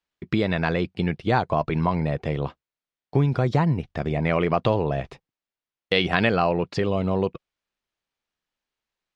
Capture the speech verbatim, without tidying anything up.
pienenä leikkinyt jääkaapin magneeteilla. Kuinka jännittäviä ne olivat olleet. Ei hänellä ollut silloin ollut